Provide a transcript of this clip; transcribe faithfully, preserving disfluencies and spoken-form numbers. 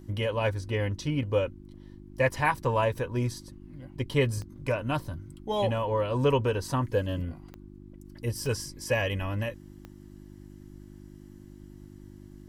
get life is guaranteed, but that's half the life. At least yeah. the kids got nothing, well, you know, or a little bit of something, and yeah. it's just sad, you know, and that